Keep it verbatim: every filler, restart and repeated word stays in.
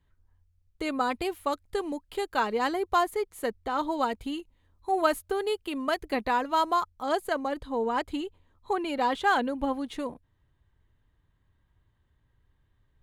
તે માટે ફક્ત મુખ્ય કાર્યાલય પાસે જ સત્તા હોવાથી, હું વસ્તુની કિંમત ઘટાડવામાં અસમર્થ હોવાથી હું નિરાશા અનુભવું છું.